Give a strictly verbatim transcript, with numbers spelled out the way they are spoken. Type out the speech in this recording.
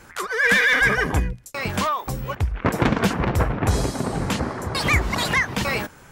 Hey, bro. What?